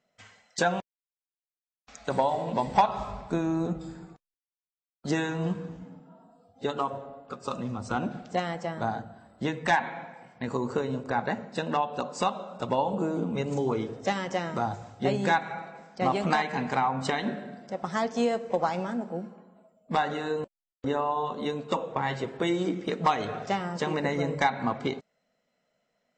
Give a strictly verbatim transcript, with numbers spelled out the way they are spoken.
chẳng từ bóng bóng pot cứ dương do đọc tập sọt này mà sẵn cha cha và dương cạn này khối khơi nhung cạn đấy chẳng đọc tập sọt từ bóng cứ miên mùi cha cha và dương cạn đọc này thằng cào tránh cha bà hai chia của vài má nó cũng và dương do dương tục vài chỉ pi phía bảy chẳng bên đây dương cạn mà phía